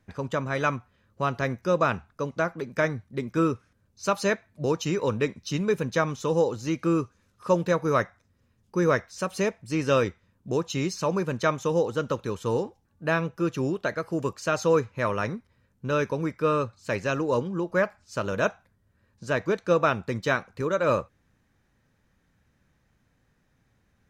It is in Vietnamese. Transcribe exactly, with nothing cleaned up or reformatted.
không trăm hai mươi lăm hoàn thành cơ bản công tác định canh, định cư, sắp xếp bố trí ổn định chín mươi phần trăm số hộ di cư không theo quy hoạch, quy hoạch sắp xếp di dời, bố trí sáu mươi phần trăm số hộ dân tộc thiểu số đang cư trú tại các khu vực xa xôi, hẻo lánh, nơi có nguy cơ xảy ra lũ ống, lũ quét, sạt lở đất, giải quyết cơ bản tình trạng thiếu đất ở,